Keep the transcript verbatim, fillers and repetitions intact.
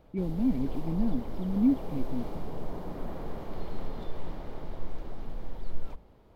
Your marriage is announced in the newspapers.